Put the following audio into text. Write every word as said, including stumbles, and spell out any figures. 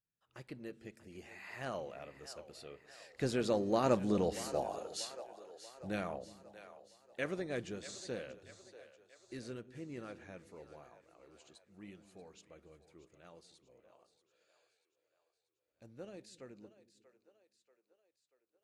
I could nitpick the hell out of this episode because there's a lot of little flaws. Now, everything I just said is an opinion I've had for a while now. It was just reinforced by going through with analysis mode on. And then I started looking...